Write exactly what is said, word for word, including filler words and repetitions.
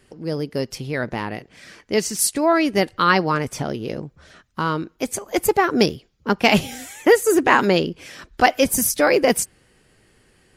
really good to hear about it. There's a story that I want to tell you. Um, it's it's about me, okay? This is about me. But it's a story that's